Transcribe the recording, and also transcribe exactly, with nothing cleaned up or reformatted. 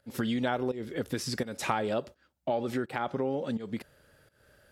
for you, Natalie, if, if this is going to tie up all of your capital and you'll be